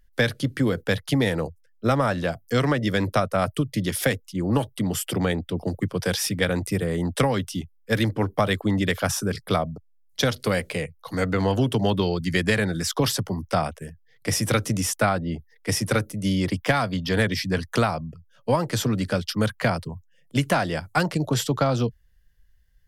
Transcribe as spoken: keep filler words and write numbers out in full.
Per chi più e per chi meno, la maglia è ormai diventata a tutti gli effetti un ottimo strumento con cui potersi garantire introiti e rimpolpare quindi le casse del club. Certo è che, come abbiamo avuto modo di vedere nelle scorse puntate, che si tratti di stadi, che si tratti di ricavi generici del club o anche solo di calciomercato, l'Italia, anche in questo caso,